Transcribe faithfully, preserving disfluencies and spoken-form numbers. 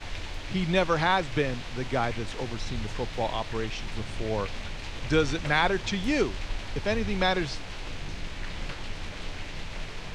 He never has been the guy that's overseen the football operations before. Does it matter to you? If anything matters